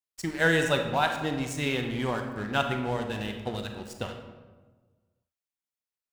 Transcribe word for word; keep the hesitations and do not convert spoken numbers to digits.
to areas like Washington, D C and New York for nothing more than a political stunt.